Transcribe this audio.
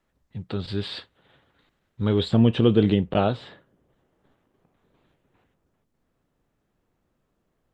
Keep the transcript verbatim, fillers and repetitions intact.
Entonces, me gustan mucho los del Game Pass.